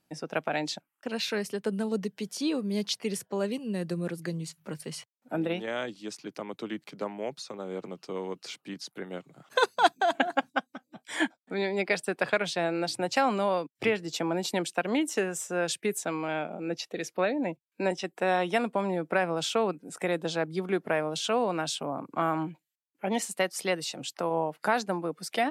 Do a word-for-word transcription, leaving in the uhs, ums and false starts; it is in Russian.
с утра пораньше. Хорошо, если от одного до пяти, у меня четыре с половиной, но я думаю, разгонюсь в процессе. Андрей? У меня, если там от улитки до мопса, наверное, то вот шпиц примерно. Мне кажется, это хорошее наше начало, но прежде чем мы начнем штормить с шпицем на четыре с половиной, значит, я напомню правила шоу, скорее даже объявлю правила шоу нашего. Они состоят в следующем, что в каждом выпуске